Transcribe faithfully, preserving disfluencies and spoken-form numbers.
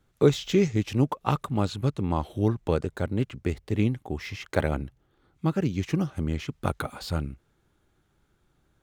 أسۍ چھ ہیٚچھنک اکھ مثبت ماحول پٲدٕ کرنٕچ بہترین کوشش کران، مگر یہ چھنہٕ ہمیشہٕ پکہٕ آسان۔